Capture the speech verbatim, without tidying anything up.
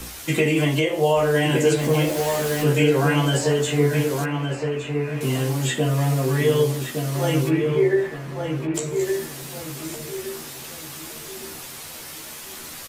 You could even get water in at this point. Would be around this edge here. Be around this edge here. Yeah, we're just gonna run the reel. We're just gonna run the reel here. Lay here.